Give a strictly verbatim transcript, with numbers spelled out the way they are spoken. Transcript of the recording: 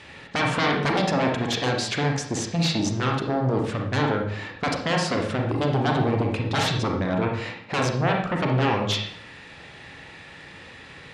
Therefore, the intellect which abstracts the species not only from matter, but also from the individuating conditions of matter, has more perfect knowledge